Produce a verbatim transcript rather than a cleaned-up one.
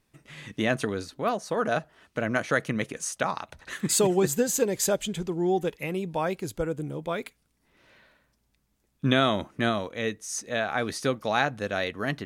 The answer was, well, sorta, but I'm not sure I can make it stop. So was this an exception to the rule that any bike is better than no bike? No, no. It's. Uh, I was still glad that I had rented